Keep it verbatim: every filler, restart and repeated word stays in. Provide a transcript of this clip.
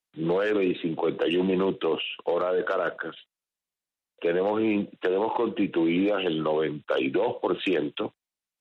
nueve y cincuenta y un minutos, hora de Caracas, tenemos, tenemos constituidas el noventa y dos por ciento